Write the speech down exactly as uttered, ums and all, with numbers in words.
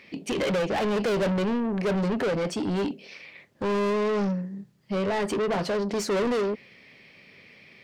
Chị lại để cho anh ấy kề gần đến gần đến cửa nhà chị. Ừ, thế là chị mới bảo cho đi xuống thì